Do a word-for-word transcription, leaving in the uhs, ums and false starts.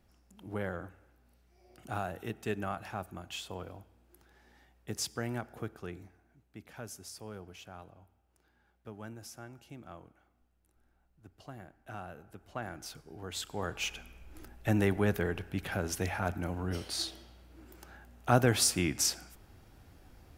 where uh, it did not have much soil. It sprang up quickly because the soil was shallow. But when the sun came out, the plant, uh, the plants were scorched, and they withered because they had no roots. Other seeds